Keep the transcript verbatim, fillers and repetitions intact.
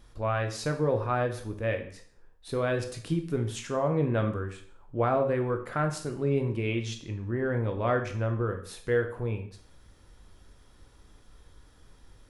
supply several hives with eggs, so as to keep them strong in numbers while they were constantly engaged in rearing a large number of spare queens.